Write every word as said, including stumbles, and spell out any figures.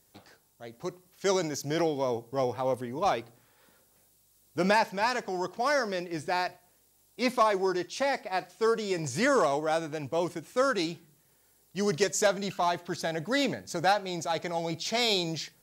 right? Put, fill in this middle row, row however you like. The mathematical requirement is that if I were to check at thirty and zero rather than both at thirty, you would get seventy-five percent agreement. So that means I can only change